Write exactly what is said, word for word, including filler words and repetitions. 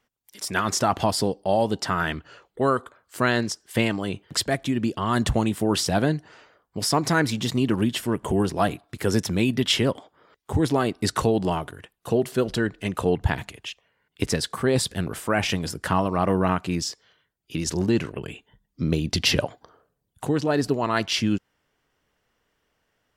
It's nonstop hustle all the time. Work, friends, family expect you to be on twenty-four seven. Well, sometimes you just need to reach for a Coors Light because it's made to chill. Coors Light is cold lagered, cold filtered, and cold packaged. It's as crisp and refreshing as the Colorado Rockies. It is literally made to chill. Coors Light is the one I choose.